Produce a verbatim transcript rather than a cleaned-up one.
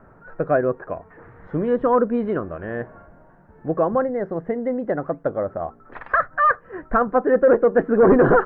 戦えるわけか。シミュレーション アールピージー なんだね。僕あんまりね、その宣伝見てなかったからさ。単発で撮る人ってすごいな。